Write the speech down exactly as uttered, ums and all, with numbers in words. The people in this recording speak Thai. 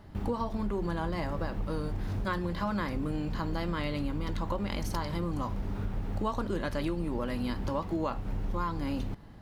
กูเขาคงดูมาแล้วแหละว่าแบบเอองานมึงเท่าไหนมึงทำได้ไหมอะไรเงี้ยไม่งั้นเขาก็ไม่แอสไซน์ให้มึงหรอกกูว่าคนอื่นอาจจะยุ่งอยู่อะไรเงี้ยแต่ว่ากูอะว่างไง